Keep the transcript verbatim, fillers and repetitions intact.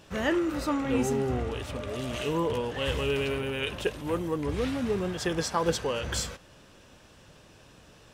Then, for some reason... Oh, it's one of these. Oh, oh, wait, wait, wait, wait, wait, wait. Run, run, run, run, run, run, run. See this, how this works.